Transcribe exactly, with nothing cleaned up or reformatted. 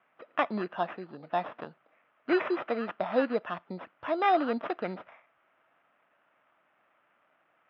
at Newcastle University. Lucy studies behaviour patterns primarily in chickens